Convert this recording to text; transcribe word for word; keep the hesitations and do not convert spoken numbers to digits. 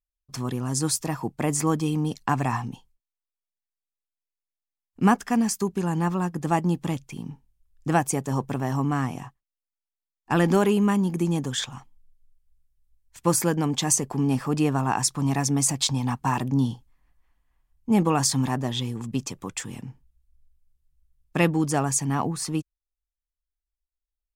Tvorila zo strachu pred zlodejmi a vrahmi. Matka nastúpila na vlak dva dni predtým, dvadsiateho prvého mája, ale do Ríma nikdy nedošla. V poslednom čase ku mne chodievala aspoň raz mesačne na pár dní. Nebola som rada, že ju v byte počujem. Prebúdzala sa na úsvit